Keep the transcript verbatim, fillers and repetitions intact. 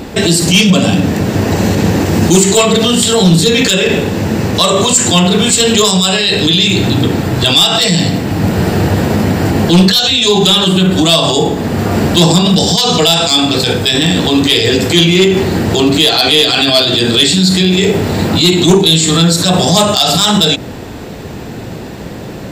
Scheme बनाए, कुछ contribution उनसे भी करें और कुछ कंट्रीब्यूशन जो हमारे मिली जमाते हैं उनका भी योगदान उसमें पूरा हो तो हम बहुत बड़ा काम कर सकते हैं उनके हेल्थ के लिए, उनके आगे आने वाले जनरेशन्स के लिए। ये ग्रुप इंश्योरेंस का बहुत आसान तरीका